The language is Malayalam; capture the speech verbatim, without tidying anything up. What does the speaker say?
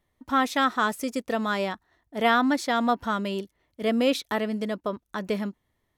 ഭാഷാ ഹാസ്യചിത്രമായ രാമ ശാമ ഭാമയിൽ രമേഷ് അരവിന്ദിനൊപ്പം അദ്ദേഹം